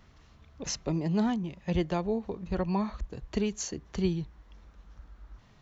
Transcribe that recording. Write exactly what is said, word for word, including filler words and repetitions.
воспоминания рядового вермахта тридцать три